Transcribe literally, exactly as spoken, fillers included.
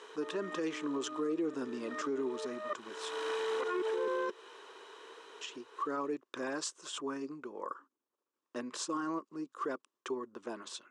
The temptation was greater than the intruder was able to withstand. She crowded past the swaying door and silently crept toward the venison.